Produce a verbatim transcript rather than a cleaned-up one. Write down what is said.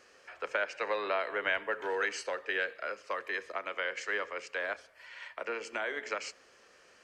The festival uh, remembered Rory's thirtieth, uh, thirtieth anniversary of his death, and it is now exist